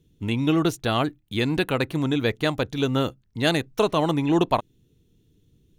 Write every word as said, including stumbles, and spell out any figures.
നിങ്ങളുടെ സ്റ്റാൾ എന്റെ കടയ്ക്ക് മുന്നിൽ വെക്കാൻ പറ്റില്ലെന്ന് ഞാൻ എത്ര തവണ നിങ്ങളോട് പറ